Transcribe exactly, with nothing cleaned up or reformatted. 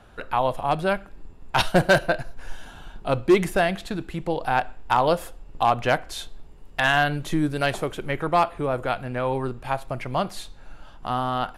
Aleph Object. A big thanks to the people at Aleph Objects and to the nice folks at MakerBot who I've gotten to know over the past bunch of months. Uh,